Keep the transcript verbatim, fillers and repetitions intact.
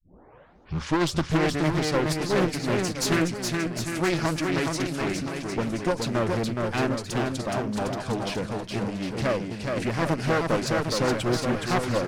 He first appeared in episodes three hundred eighty-two and three hundred eighty-three when we got to know him and talked about mod culture in the U K. If you haven't heard those episodes, or if you have heard